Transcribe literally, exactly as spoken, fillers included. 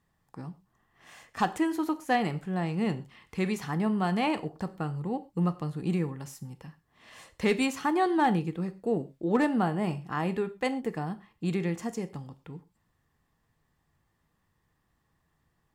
고요. 같은 소속사인 엠플라잉은 데뷔 사 년 만에 옥탑방으로 음악방송 일 위에 올랐습니다. 데뷔 사 년 만이기도 했고 오랜만에 아이돌 밴드가 일 위를 차지했던 것도.